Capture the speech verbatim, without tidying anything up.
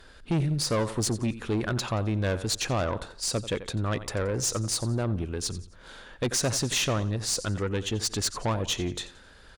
He himself was a weakly and highly nervous child, subject to night terrors and somnambulism, excessive shyness and religious disquietude.